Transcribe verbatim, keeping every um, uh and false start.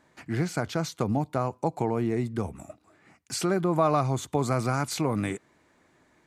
že sa často motal okolo jej domu. Sledovala ho spoza záclony.